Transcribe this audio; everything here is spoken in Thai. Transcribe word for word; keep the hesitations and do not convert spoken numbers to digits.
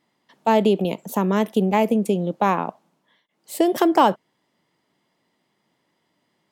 ปลาดิบเนี่ยสามารถกินได้จริงๆหรือเปล่าซึ่งคำตอบ